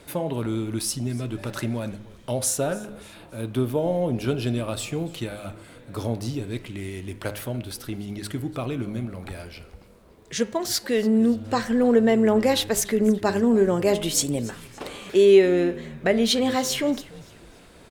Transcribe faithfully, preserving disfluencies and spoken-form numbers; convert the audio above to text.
Défendre le, le cinéma de patrimoine en salle euh, devant une jeune génération qui a grandi avec les, les plateformes de streaming. Est-ce que vous parlez le même langage ? Je pense que nous parlons le même langage parce que nous parlons le langage du cinéma. Et euh, bah, les générations